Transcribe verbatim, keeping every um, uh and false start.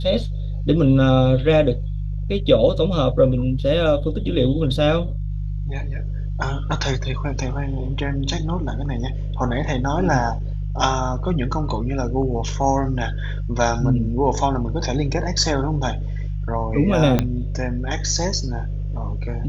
test để mình uh, ra được cái chỗ tổng hợp, rồi mình sẽ uh, phân tích dữ liệu của mình sao. Dạ dạ. À, à, thầy thầy khoan thầy khoan em cho em check nốt lại cái này nha. Hồi nãy thầy nói là uh, có những công cụ như là Google Form nè, và mình ừ. Google Form là mình có thể liên kết Excel đúng không thầy? Rồi đúng rồi nè. Um, thêm Access nè. Ok.